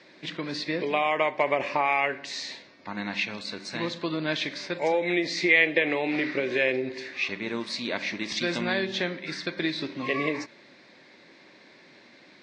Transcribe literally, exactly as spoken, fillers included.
Lord of our hearts, Pane našeho srdce, Gospodu našich srdcí, omniscient and omnipresent, vševědoucí a všudy přítomný, sveznajučem i sveprísutnom.